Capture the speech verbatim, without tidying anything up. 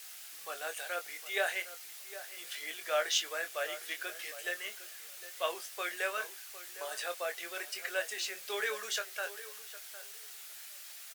मला जरा भीती आहे. व्हील गार्ड शिवाय बाईक विकत घेतल्याने पाऊस पडल्यावर माझ्या पाठीवर चिखलाचे शिंतोडे उडू शकतात.